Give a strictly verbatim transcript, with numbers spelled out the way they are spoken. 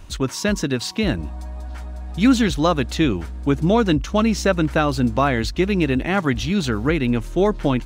with sensitive skin. Users love it too, with more than twenty-seven thousand buyers giving it an average user rating of four point